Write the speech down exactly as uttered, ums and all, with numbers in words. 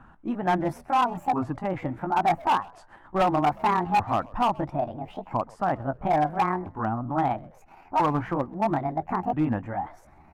Even under strong solicitation from other thoughts, Romola found her heart palpitating if she caught sight of a pair of round brown legs, or of a short woman in the Contadina dress.